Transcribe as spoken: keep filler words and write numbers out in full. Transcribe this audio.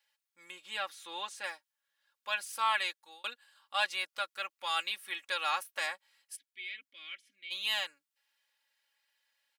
मिगी अफसोस ऐ, पर साढ़े कोल अजें तक्कर पानी फिल्टर आस्तै स्पेयर पार्ट्स नेईं हैन।